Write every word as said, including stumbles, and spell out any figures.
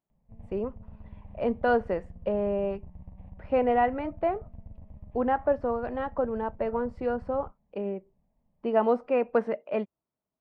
¿sí? Entonces, eh, generalmente una persona con un apego ansioso, eh, digamos que pues el